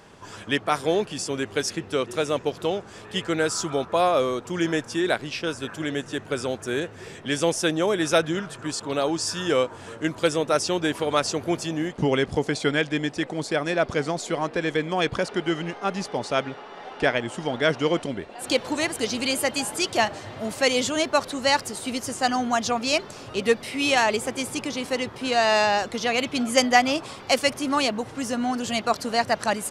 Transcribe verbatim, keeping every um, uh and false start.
Les parents, qui sont des prescripteurs très importants, qui connaissent souvent pas euh, tous les métiers, la richesse de tous les métiers présentés. Les enseignants et les adultes, puisqu'on a aussi euh, une présentation des formations continues. Pour les professionnels des métiers concernés, la présence sur un tel événement est presque devenue indispensable, car elle est souvent gage de retombées. Ce qui est prouvé, parce que j'ai vu les statistiques, on fait les journées portes ouvertes suivies de ce salon au mois de janvier. Et depuis euh, les statistiques que j'ai fait depuis, euh, que j'ai regardées depuis une dizaine d'années, effectivement, il y a beaucoup plus de monde aux journées portes ouvertes après